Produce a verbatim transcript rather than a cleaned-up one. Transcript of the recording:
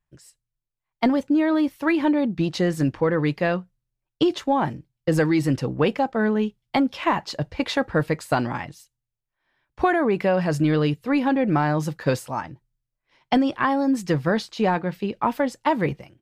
And with nearly three hundred beaches in Puerto Rico, each one is a reason to wake up early and catch a picture-perfect sunrise. Puerto Rico has nearly three hundred miles of coastline, and the island's diverse geography offers everything